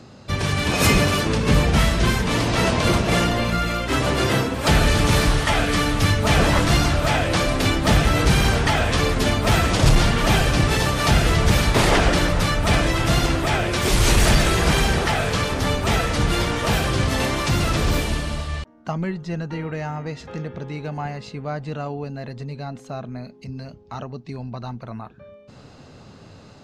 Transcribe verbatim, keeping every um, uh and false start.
തമിഴ് ജനതയുടെ ആവേശത്തിന്റെ പ്രതീകമായ ശിവാജി റാവു എന്ന രജനികാന്ത് സാറിന് ഇന്ന് അറുപത്തി ഒമ്പതാം പിറന്നാൾ.